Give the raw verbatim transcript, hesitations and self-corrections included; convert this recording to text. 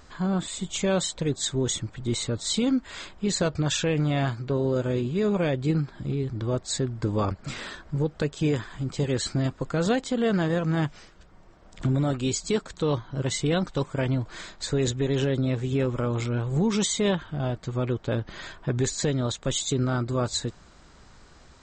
сейчас тридцать восемь пятьдесят семь, и соотношение доллара и евро один и двадцать два. Вот такие интересные показатели. Наверное, многие из тех, кто россиян, кто хранил свои сбережения в евро, уже в ужасе. Эта валюта обесценилась почти на двадцать